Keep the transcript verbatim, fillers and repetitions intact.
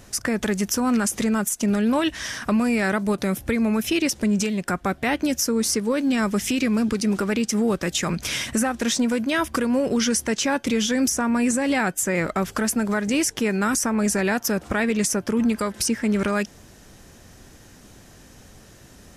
Пускай традиционно с тринадцати ноль-ноль мы работаем в прямом эфире с понедельника по пятницу. Сегодня в эфире мы будем говорить вот о чем. С завтрашнего дня в Крыму ужесточат режим самоизоляции. В Красногвардейске на самоизоляцию отправили сотрудников психоневрологии.